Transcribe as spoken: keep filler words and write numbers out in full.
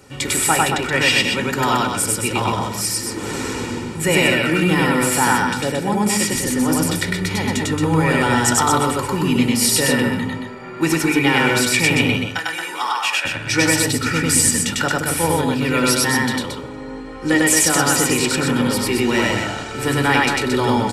to fight oppression regardless of the odds. There, Green Arrow found that one citizen wasn't content to memorialize Oliver Queen in stone. With Green Arrow's training, a new archer, dressed in crimson, took up the fallen hero's mantle. Let Star City's criminals beware, the night belongs